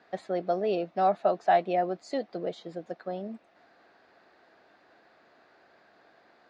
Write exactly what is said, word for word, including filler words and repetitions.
honestly believed Norfolk's idea would suit the wishes of the Queen.